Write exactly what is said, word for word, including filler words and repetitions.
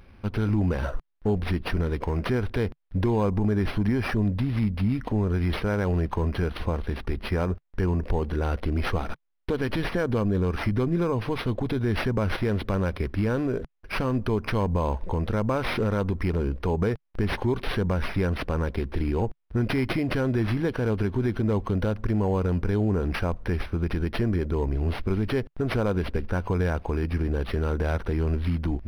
Toată lumea, opt zeciune de concerte, două albume de studio și un D V D cu înregistrarea unui concert foarte special pe un pod la Timișoara. Toate acestea, doamnelor și domnilor, au fost făcute de Sebastian Spanache pian, Shanto Cioba contrabas, Radu Pirel tobe, pe scurt Sebastian Spanache trio, în cei cinci ani de zile care au trecut de când au cântat prima oară împreună în șaptesprezece decembrie două mii unsprezece în sala de spectacole a Colegiului Național de Artă Ion Vidu